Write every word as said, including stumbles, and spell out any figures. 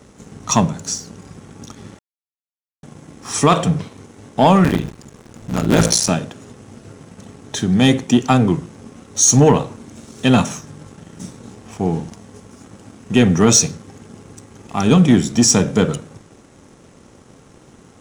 convex. Flatten only the left side to make the angle smaller enough for game dressing. I don't use this side bevel.